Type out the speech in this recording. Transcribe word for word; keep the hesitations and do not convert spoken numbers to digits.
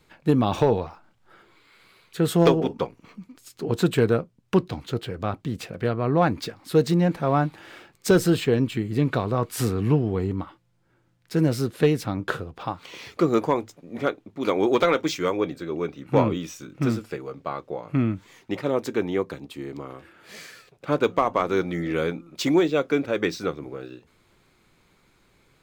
你马后啊，就说都不懂，我就觉得不懂就嘴巴闭起来，不要不要乱讲。所以今天台湾这次选举已经搞到指鹿为马，真的是非常可怕。更何况你看部长，我我当然不喜欢问你这个问题，不好意思，嗯、这是绯闻八卦。嗯，你看到这个你有感觉吗？他的爸爸的女人，请问一下，跟台北市长什么关系？